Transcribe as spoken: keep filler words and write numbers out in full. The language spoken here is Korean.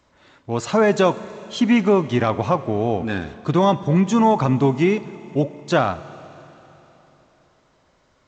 뭐 사회적 희비극이라고 하고 네. 그동안 봉준호 감독이 옥자